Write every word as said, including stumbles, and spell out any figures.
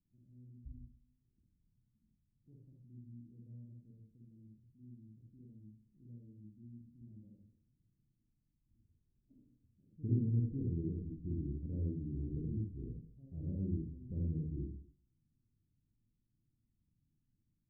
وآله وصحبه وبارك وسلم تسليما كثيرا إلى يوم الدين. أما بعد. Terima kasih di hari Indonesia, hari Tanggal